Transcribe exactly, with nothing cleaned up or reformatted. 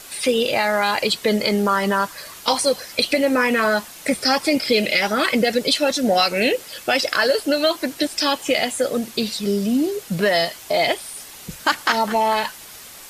C-Ära, ich bin in meiner, auch so, ich bin in meiner Pistaziencreme-Ära, in der bin ich heute Morgen, weil ich alles nur noch mit Pistazie esse und ich liebe es. Aber